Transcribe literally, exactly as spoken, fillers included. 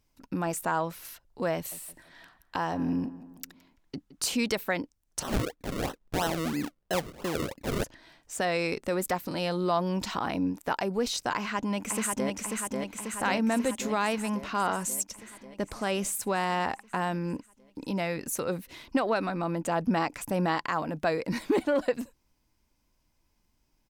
myself with um, two different types um, of thoughts. So there was definitely a long time that I wish that I hadn't existed. I, hadn't existed, I, hadn't existed, I remember I driving existed, past existed, the place where, um, you know, sort of, not where my mum and dad met, because they met out on a boat in the middle of